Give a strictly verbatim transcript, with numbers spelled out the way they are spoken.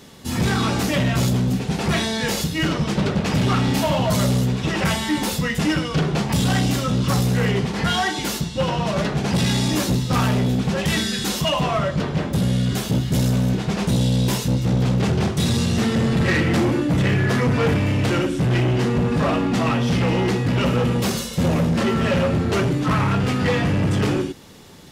Now I can't make this you. What more can I do for you? Are you hungry? Are you bored? Is this life? Is this hard? Can you take away the steam from my shoulders? Or ever